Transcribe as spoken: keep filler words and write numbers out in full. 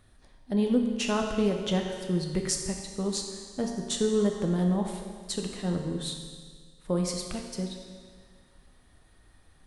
And he looked sharply at Jack through his big spectacles as the two led the man off to the calaboose, for he suspected